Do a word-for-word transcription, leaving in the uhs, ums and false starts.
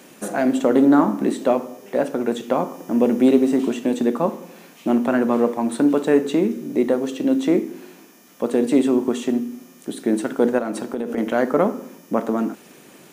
I am starting now. Please stop. Test packet अच्छी top. Number B रे भी से question अच्छी देखो. Non finite verb function पचारे ची. Data question अच्छी. पचारे ची इस वो question screenshot करी तार answer करे पे try करो. वर्तमान